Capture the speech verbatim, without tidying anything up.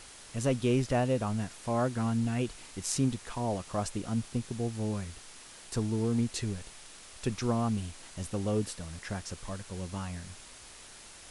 As I gazed at it on that far-gone night, it seemed to call across the unthinkable void, to lure me to it, to draw me as the lodestone attracts a particle of iron.